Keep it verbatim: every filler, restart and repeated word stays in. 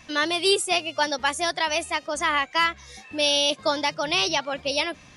Mamá me dice que cuando pase otra vez esas cosas acá me esconda con ella porque ella no